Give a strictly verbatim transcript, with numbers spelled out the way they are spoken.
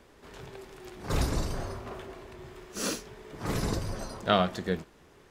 Oh, I have to go